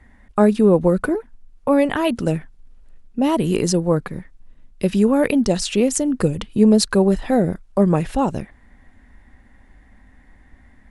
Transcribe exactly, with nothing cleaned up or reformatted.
Are you a worker or an idler? Maddie is a worker. If you are industrious and good, you must go with her or my father.